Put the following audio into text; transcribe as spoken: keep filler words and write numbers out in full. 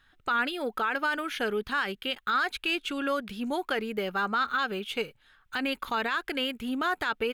પાણી ઉકાળવાનું શરૂ થાય કે આંચ કે ચૂલો ધીમો કરી દેવામાં આવે છે અને ખોરાકને ધીમા તાપે